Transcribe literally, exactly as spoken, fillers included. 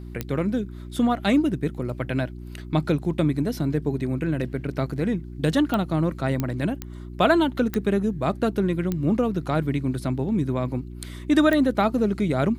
இதைத் தொடர்ந்து சுமார் ஐம்பது பேர் கொல்லப்பட்டனர். மக்கள் கூட்டம் மிகுந்த சந்தை பகுதி ஒன்றில் நடைபெற்ற தாக்குதலில் டஜன் கணக்கானோர் காயமடைந்தனர். பல நாட்களுக்கு பிறகு பாக்தாத்தில் நிகழும் மூன்றாவது கார் வெடிகுண்டு சம்பவம் இதுவாகும். இதுவரை இந்த தாக்குதலுக்கு யாரும்